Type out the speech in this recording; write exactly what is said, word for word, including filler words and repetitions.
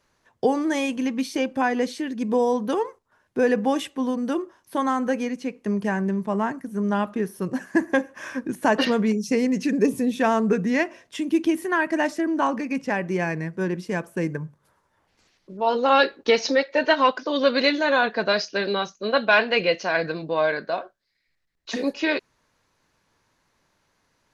Onunla ilgili bir şey paylaşır gibi oldum. Böyle boş bulundum. Son anda geri çektim kendimi falan. Kızım ne yapıyorsun? Saçma bir şeyin içindesin şu anda diye. Çünkü kesin arkadaşlarım dalga geçerdi yani böyle bir şey yapsaydım. Valla geçmekte de haklı olabilirler arkadaşların aslında. Ben de geçerdim bu arada. Çünkü